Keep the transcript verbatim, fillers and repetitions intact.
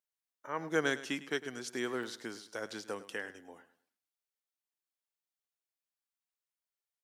I'm going to keep picking the Steelers because I just don't care anymore.